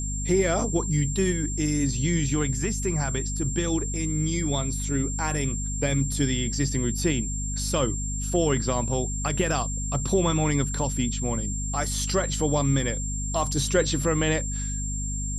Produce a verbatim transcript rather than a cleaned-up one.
Here, what you do is use your existing habits to build in new ones through adding them to the existing routine. So, for example, I get up, I pour my morning of coffee each morning. I stretch for one minute. After stretching for a minute,